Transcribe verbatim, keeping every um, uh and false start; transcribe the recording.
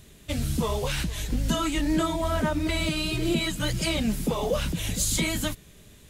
Info, do you know what I mean? Here's the info. She's a